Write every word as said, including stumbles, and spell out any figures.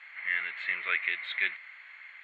and it seems like it's good.